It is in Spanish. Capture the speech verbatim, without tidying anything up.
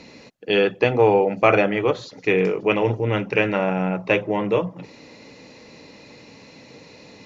Eh, tengo un par de amigos que, bueno, un- uno entrena taekwondo